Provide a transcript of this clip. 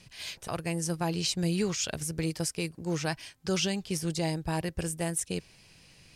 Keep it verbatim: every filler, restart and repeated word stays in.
Organizowaliśmy już w Zbylitowskiej Górze dożynki z udziałem pary prezydenckiej.